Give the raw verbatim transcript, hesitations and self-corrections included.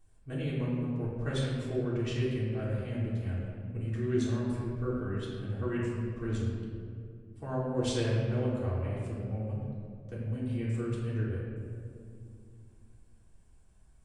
Many among them were pressing forward to shake him by the hand again, when he drew his arm through Parker's and hurried from the prison, far more sad and melancholy for the moment than when he had first entered it.